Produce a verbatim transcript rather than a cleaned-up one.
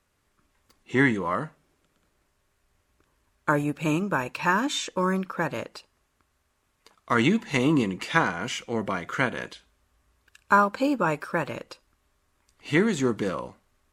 Here you are. Are you paying by cash or in credit? Are you paying in cash or by credit? I'll pay by credit. Here is your bill.